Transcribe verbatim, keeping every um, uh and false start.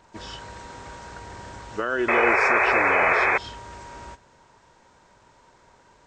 Very low friction losses.